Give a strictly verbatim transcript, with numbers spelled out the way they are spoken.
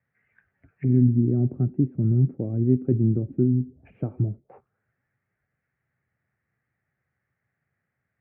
Je lui ai emprunté son nom pour arriver près d'une danseuse charmante.